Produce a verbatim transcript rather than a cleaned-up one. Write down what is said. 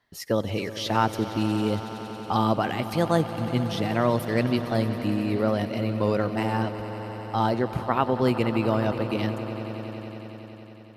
skill to hit your shots would be. Uh, but I feel like in general, if you're going to be playing D really on any mode or map, uh, you're probably going to be going up against